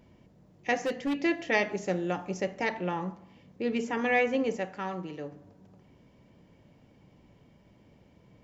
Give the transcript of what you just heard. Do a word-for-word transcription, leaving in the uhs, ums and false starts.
As the Twitter thread is a, lo- is a tad long, we'll be summarising his account below.